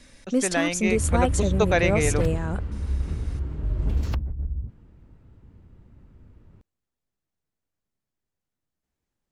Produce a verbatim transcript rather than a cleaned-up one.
उस पे Miss Thompson लाएँगे मतलब dislikes कुछ तो having the करेंगे girls ये लोग। stay out.